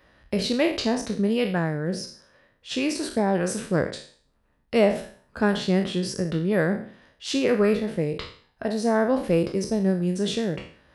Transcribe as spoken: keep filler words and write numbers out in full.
If she made jest of many admirers, she is described as a flirt. If, conscientious and demure, she await her fate, a desirable fate is by no means assured.